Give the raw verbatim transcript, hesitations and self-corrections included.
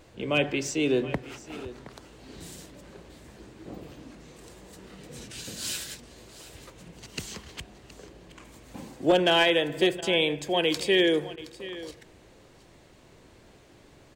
You might be seated. You might be seated. One night in fifteen twenty-two,